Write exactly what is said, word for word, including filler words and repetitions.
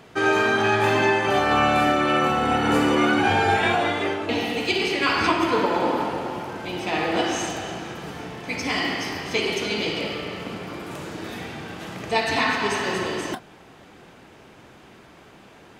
Even if you're not comfortable being fabulous, pretend. Fake it till you make it. That's half this business.